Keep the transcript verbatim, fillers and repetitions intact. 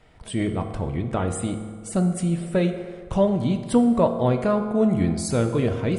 駐立陶宛大使申之飛抗議中國外交官員上個月喺